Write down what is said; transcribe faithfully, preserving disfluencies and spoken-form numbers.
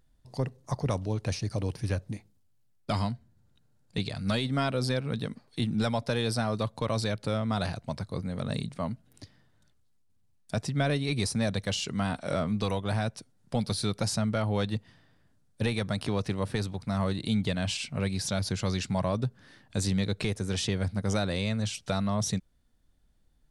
akkor, akkor abból tessék adót fizetni. Aha. Igen. Na így már azért, hogy így lematerializálod, akkor azért már lehet matekozni vele, így van. Hát így már egy egészen érdekes dolog lehet. Pont azt jutott eszembe, hogy régebben ki volt írva a Facebooknál, hogy ingyenes a regisztráció, és az is marad. Ez így még a kétezres éveknek az elején, és utána szint